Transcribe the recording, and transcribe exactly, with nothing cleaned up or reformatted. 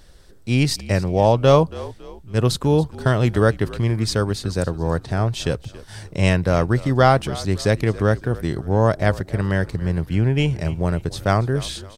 East and Waldo Middle School, currently Director of Community Services at Aurora Township. And uh, Ricky Rogers, the Executive Director of the Aurora African American Men of Unity and one of its founders.